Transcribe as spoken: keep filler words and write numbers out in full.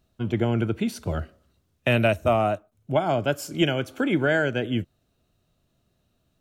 to go into the Peace Corps. And I thought, wow, that's, you know, it's pretty rare that you've